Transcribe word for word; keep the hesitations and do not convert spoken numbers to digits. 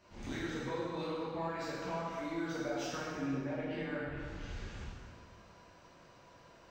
Leaders of both political parties have talked for years about strengthening Medicare